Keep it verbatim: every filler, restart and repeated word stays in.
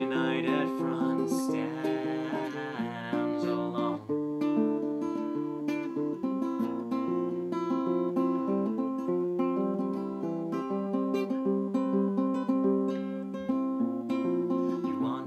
Night at front stands alone. You want